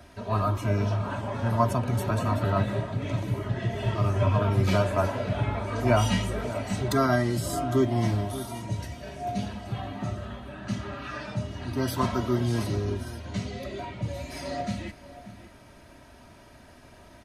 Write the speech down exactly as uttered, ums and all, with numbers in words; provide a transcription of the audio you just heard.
On entree, I want something special for like, I don't know how many is that, but yeah. Guys, good news. Guess what the good news is?